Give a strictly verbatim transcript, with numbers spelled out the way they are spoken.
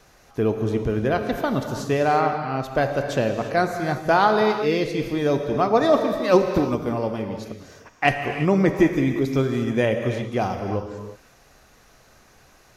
Te lo così per vedere. Che fanno stasera? Aspetta, c'è vacanze di Natale e sinfonia d'autunno. Ma guardiamo sinfonia d'autunno che non l'ho mai visto. Ecco, non mettetevi in questo di idee così garrulo.